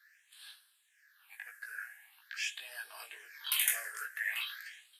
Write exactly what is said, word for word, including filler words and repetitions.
Put the stand under it and lower it down.